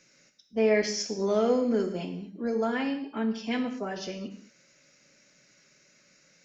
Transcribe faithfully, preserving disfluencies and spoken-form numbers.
They are slow-moving, relying on camouflaging